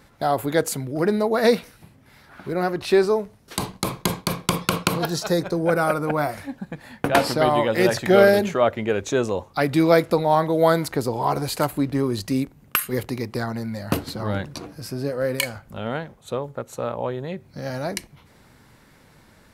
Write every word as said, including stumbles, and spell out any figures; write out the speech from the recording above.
Now, if we got some wood in the way, we don't have a chisel, we'll just take the wood out of the way. God forbid so you guys would actually good. go to the truck and get a chisel. I do like the longer ones because a lot of the stuff we do is deep. We have to get down in there. So right. this is it right here. All right. So that's uh, all you need. Yeah, and I